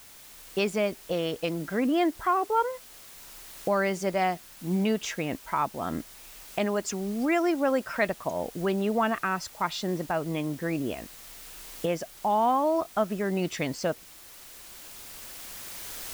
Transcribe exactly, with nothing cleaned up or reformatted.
Is it an ingredient problem or is it a nutrient problem? And what's really, really critical when you want to ask questions about an ingredient is all of your nutrients. So